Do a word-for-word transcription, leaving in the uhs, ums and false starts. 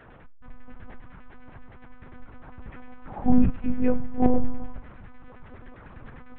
Хуй тебе в голову.